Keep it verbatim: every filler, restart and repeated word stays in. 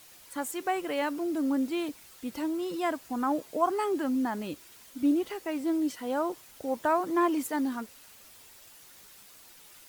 सासे बायग्राया बुंदोंमोन दि बिथांनि इयारफनाव अर नांदों होननानै। बिनि थाखाय जोंनि सायाव कर्टआव नालिस जानो हागौ।